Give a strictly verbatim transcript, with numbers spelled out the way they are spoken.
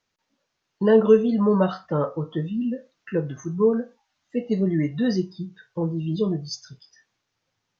Lingreville-Montmartin-Hauteville club de football fait évoluer deux équipes en divisions de district.